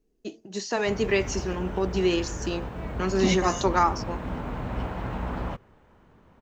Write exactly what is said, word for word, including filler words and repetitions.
I- giustamente i prezzi sono un po' diversi, non so se ci hai fatto Esatto. caso.